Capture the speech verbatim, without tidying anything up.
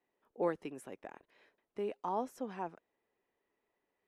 or things like that. They also have